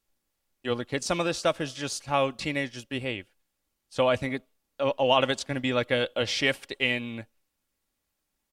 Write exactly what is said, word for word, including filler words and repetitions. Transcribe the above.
the older kids. Some of this stuff is just how teenagers behave. So I think it, a, a lot of it's going to be like a, a shift in